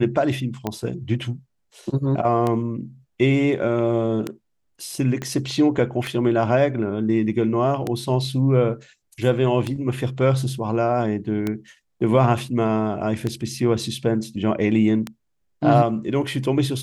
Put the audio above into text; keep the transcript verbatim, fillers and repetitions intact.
n'aimais pas les films français du tout. Mhm. Euh, et euh, c'est l'exception qui a confirmé la règle, les, les gueules noires, au sens où euh, j'avais envie de me faire peur ce soir-là et de, de voir un film à, à effets spéciaux, à suspense, du genre Alien. Mhm. Euh, et donc, je suis tombé sur